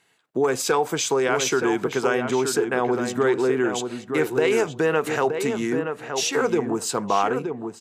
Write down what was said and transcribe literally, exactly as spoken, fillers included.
Boy, selfishly, Boy, I sure selfishly, do, because I enjoy I sure sitting down with these great leaders. With these great if leaders. They have been of help to you, share them with somebody.